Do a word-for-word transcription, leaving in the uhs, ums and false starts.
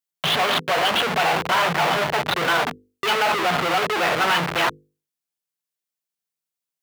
sols poden superar-se en casos excepcionals i amb l'aprovació del govern valencià.